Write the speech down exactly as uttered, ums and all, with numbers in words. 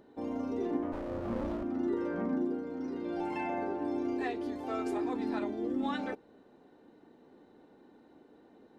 Thank you, folks. I hope you've had a wonderful